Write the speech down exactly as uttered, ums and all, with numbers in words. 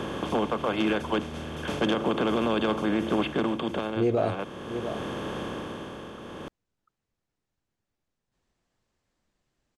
szóltak a hírek, hogy, hogy gyakorlatilag a nagy akvizíciós körút után ez lehet.